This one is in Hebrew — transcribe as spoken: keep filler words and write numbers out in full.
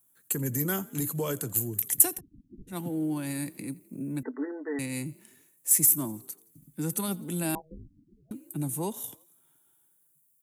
כמדינה לקבוע את הגבול. קצת אנחנו מדברים בסיסמאות. זאת אומרת, הנבוך